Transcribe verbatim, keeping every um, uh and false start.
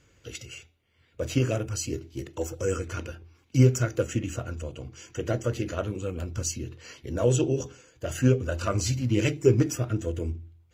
Richtig. Was hier gerade passiert, geht auf eure Kappe. Ihr tragt dafür die Verantwortung, für das, was hier gerade in unserem Land passiert. Genauso auch dafür, und da tragen Sie die direkte Mitverantwortung